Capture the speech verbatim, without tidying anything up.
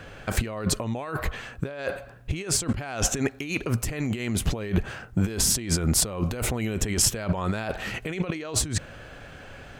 half yards, a mark that he has surpassed in eight of ten games played this season. So definitely going to take a stab on that. Anybody else who's